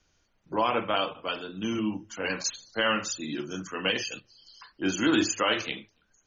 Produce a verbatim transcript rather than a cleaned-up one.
brought about by the new transparency of information is really striking.